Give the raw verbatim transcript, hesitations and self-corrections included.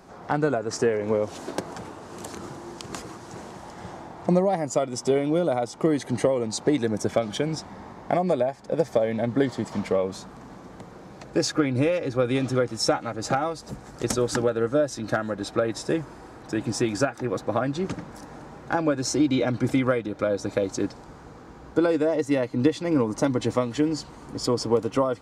and a leather steering wheel. On the right hand side of the steering wheel it has cruise control and speed limiter functions, and on the left are the phone and Bluetooth controls. This screen here is where the integrated sat-nav is housed. It's also where the reversing camera displays to, so you can see exactly what's behind you, and where the C D M P three radio player is located. Below there is the air conditioning and all the temperature functions. It's also where the drive